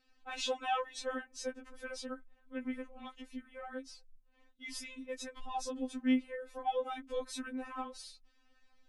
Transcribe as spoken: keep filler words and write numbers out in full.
I shall now return, said the professor, when we had walked a few yards. You see, it's impossible to read here, for all my books are in the house.